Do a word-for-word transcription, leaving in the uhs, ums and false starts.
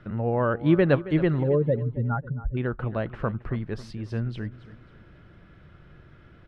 lore, even the even lore that you did not complete or collect from previous seasons, or